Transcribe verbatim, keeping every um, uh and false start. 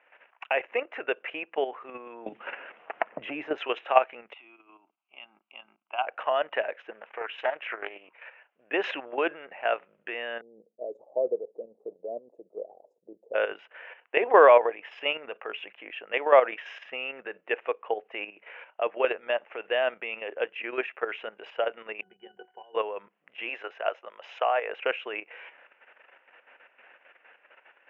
I think to the people who Jesus was talking to in in that context in the first century, this wouldn't have been as hard of a thing for them to grasp, because they were already seeing the persecution. They were already seeing the difficulty of what it meant for them, being a, a Jewish person, to suddenly begin to follow a, Jesus as the Messiah, especially